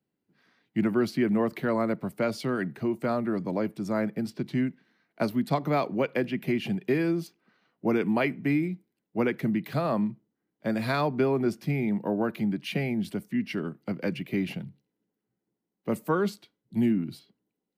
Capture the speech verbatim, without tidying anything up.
University of North Carolina professor and co-founder of the Life Design Institute, as we talk about what education is, what it might be, what it can become, and how Bill and his team are working to change the future of education. But first, news.